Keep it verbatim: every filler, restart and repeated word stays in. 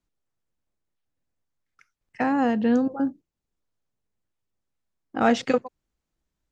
Caramba, eu acho que eu vou.